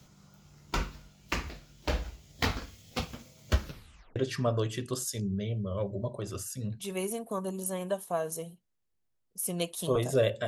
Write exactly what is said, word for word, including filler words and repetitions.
Tinha uma noite do cinema, alguma coisa assim. De vez em quando eles ainda fazem Pois Cinequinta. é,